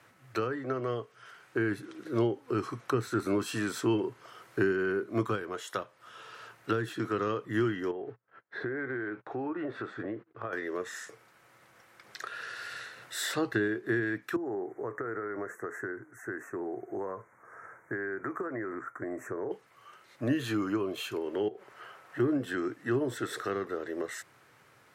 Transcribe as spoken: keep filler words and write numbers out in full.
だいななの復活説の手術を、えー、迎えました。来週からいよいよ聖霊降臨節に入ります。さて、えー、今日与えられました聖書は、えー、ルカによる福音書のにじゅうよん章のよんじゅうよん節からであります。